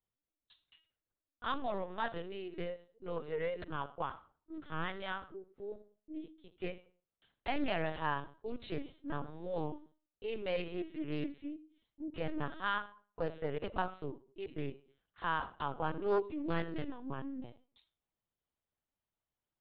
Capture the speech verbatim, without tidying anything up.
A mụrụ mmadụ niile n'ohere nakwa nha anya ukwu n'ikike. E nyere ha uche na mmụọ ime ihe ziri ezi nke na ha kwesịrị ịkpaso ibe ha agwa n'obi nwanne na nwanne.